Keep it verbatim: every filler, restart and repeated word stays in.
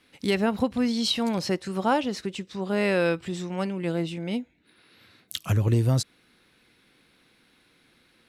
Il y a vingt propositions dans cet ouvrage. Est-ce que tu pourrais euh, plus ou moins nous les résumer ? Alors les vingt...